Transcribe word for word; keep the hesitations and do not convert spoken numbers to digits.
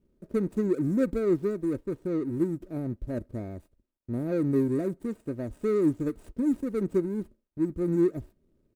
Welcome to Libover, the official League On podcast. Now in the latest of our series of exclusive interviews, we bring you a